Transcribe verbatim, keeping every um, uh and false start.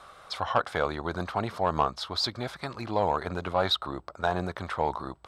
for heart failure within twenty-four months was significantly lower in the device group than in the control group.